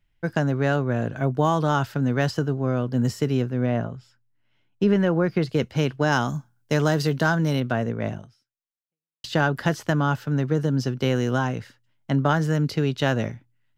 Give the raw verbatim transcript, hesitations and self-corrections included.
work on the railroad are walled off from the rest of the world in the city of the rails. Even though workers get paid well, their lives are dominated by the rails. This job cuts them off from the rhythms of daily life and bonds them to each other,